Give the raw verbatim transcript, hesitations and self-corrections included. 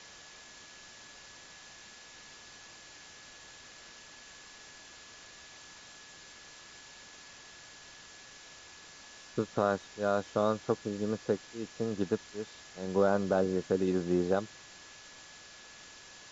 Süper. Ya şu an çok ilgimi çektiği için gidip bir penguen belgeseli izleyeceğim.